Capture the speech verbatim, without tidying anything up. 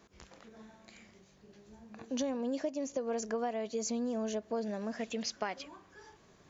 джой мы не хотим с тобой разговаривать извини уже поздно мы хотим спать